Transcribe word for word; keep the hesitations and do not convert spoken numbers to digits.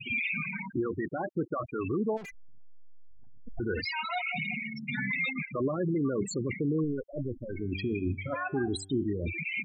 We'll be back with Doctor Rudolph. This. The lively notes of a familiar advertising team cut through the studio.